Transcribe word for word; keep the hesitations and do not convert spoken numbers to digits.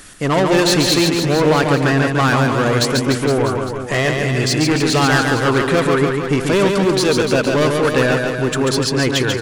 In all this he seemed more like a man of my own race than before, and in his eager desire for her recovery, he failed to exhibit that love for death which was his nature.